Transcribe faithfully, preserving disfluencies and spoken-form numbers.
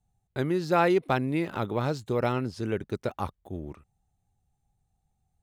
أمِس زایہِ پننہِ اغواہَس دوران زٕ لڑکہٕ تہٕ اکھ کوٗر۔